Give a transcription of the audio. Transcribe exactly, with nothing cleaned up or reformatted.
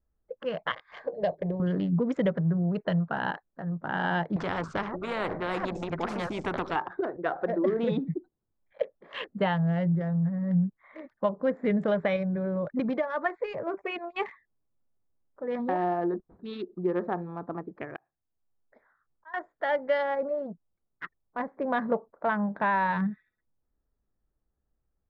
Kayak, ah, nggak peduli, gue bisa dapet duit tanpa tanpa ijazah. Dia lagi di posisi itu tuh Kak, nggak peduli. Jangan jangan, fokusin selesain dulu. Di bidang apa sih Lutfi-nya kuliahnya? Uh, Lutfi jurusan matematika Kak. Astaga, ini pasti makhluk langka.